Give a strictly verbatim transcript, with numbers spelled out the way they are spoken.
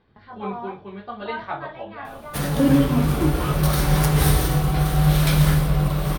คุณคุณคุณไม่ต้องมาเล่นขำกับผมแล้ว